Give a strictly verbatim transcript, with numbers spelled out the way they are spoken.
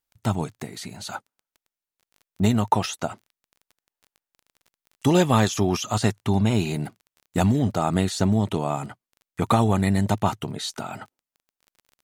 tavoitteisiinsa. Nino Costa. Tulevaisuus asettuu meihin ja muuntaa meissä muotoaan jo kauan ennen tapahtumistaan.